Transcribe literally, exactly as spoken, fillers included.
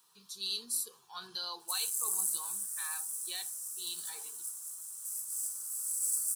The genes on the Y chromosome have yet been identified.